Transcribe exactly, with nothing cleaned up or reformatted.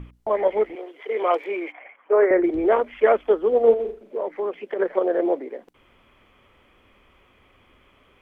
Am avut în prima zi doi eliminați și astăzi unul au folosit telefoanele mobile.